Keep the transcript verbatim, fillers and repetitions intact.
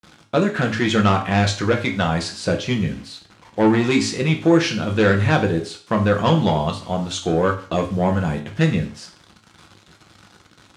Other countries are not asked to recognize such unions, or release any portion of their inhabitants from their own laws on the score of Mormonite opinions.